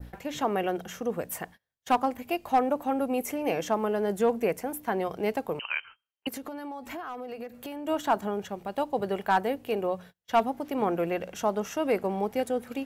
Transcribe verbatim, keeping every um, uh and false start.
সম্মেলন শুরু হয়েছে। সকাল থেকে খণ্ড খণ্ড মিছিল নিয়ে সম্মেলনে যোগ দিয়েছেন স্থানীয় নেতাকর্মী। কিছুক্ষণের মধ্যে আওয়ামী লীগের কেন্দ্রীয় সাধারণ সম্পাদক ওবেদুল কাদের, কেন্দ্র সভাপতি মণ্ডলীর সদস্য বেগম মতিয়া চৌধুরী,